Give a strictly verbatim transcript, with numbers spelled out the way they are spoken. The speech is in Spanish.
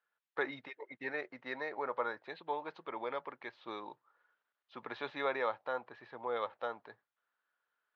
Pe y tiene y tiene y tiene, bueno, para Steam supongo que es superbuena porque su su precio sí varía bastante, sí se mueve bastante.